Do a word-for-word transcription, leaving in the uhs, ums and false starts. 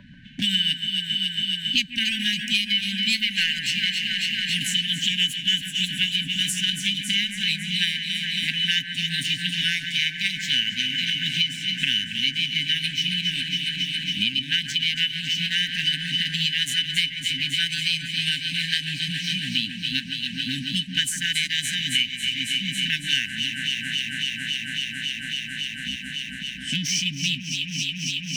E per mantenere un lieve margine, forse non c'era spazio per il passaggio interno e per un attimo si sono anche agganciati a una processione frase, vedete da vicino, nell'immagine ravvicinata la ruta di Rasabek che va identica a quella di Sushibik, non può passare Rasabek, nessun traguardo. Sushibik.